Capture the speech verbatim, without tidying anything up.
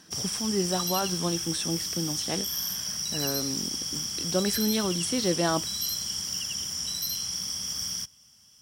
Profond désarroi devant les fonctions exponentielles. Euh, dans mes souvenirs au lycée, j'avais un